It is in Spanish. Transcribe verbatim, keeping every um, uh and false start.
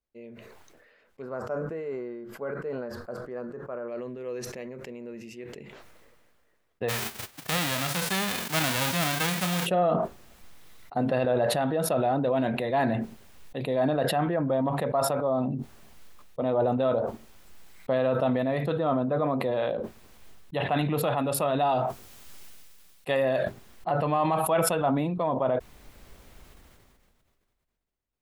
eh, pues bastante fuerte en la aspirante para el Balón de Oro de este año, teniendo diecisiete. Sí, sí, yo no sé si, bueno, yo últimamente he visto mucho, antes de lo de la Champions hablaban de, bueno, el que gane, el que gane la Champions, vemos qué pasa con, con el Balón de Oro. Pero también he visto últimamente como que ya están incluso dejando eso de lado, que ha tomado más fuerza el Lamine como para